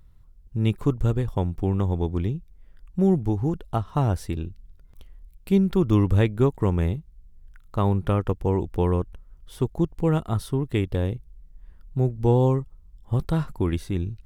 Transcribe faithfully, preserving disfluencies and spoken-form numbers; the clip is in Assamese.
নিখুঁতভাৱে সম্পূৰ্ণ হ'ব বুলি মোৰ বহুত আশা আছিল, কিন্তু দুৰ্ভাগ্যক্ৰমে কাউণ্টাৰটপৰ ওপৰত চকুত পৰা আঁচোৰকেইটাই মোক বৰ হতাশ কৰিছিল।